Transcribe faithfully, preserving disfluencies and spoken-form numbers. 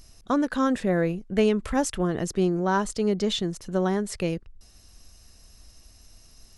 On the contrary, they impressed one as being lasting additions to the landscape.